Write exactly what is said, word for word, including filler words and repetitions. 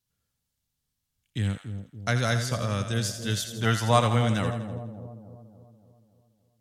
You know, I, I saw uh, there's there's there's a lot of women that were